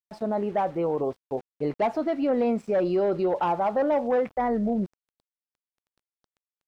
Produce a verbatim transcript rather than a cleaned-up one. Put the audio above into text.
personalidad de Orozco. El caso de violencia y odio ha dado la vuelta al mundo.